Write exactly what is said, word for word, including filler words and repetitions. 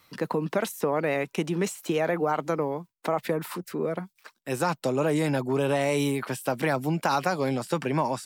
anche con persone che di mestiere guardano proprio al futuro. Esatto, allora io inaugurerei questa prima puntata con il nostro primo ospite.